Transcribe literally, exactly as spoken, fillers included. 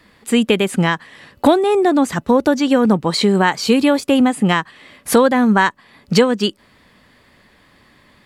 ついてですが、今年度のサポート事業の募集は終了していますが、相談は常時